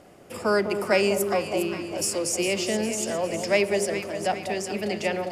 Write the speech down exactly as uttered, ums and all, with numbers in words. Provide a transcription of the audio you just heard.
heard the cries of the associations and all the drivers and conductors, even the general